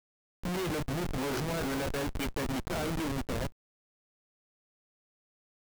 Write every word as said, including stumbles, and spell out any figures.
Mais le groupe rejoint le label britannique I-Unit.